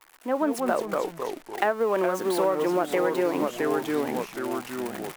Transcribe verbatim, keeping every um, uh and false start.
No one's no spoke. Everyone was Everyone absorbed was in what they were doing. What they were doing. What they were doing.